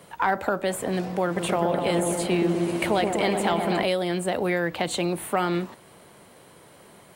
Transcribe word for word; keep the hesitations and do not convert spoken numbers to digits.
Our purpose in the Border Patrol is to collect intel from the aliens that we're catching from